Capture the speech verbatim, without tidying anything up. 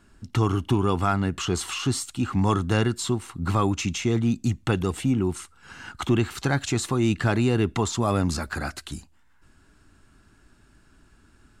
torturowany przez wszystkich morderców, gwałcicieli i pedofilów, których w trakcie swojej kariery posłałem za kratki.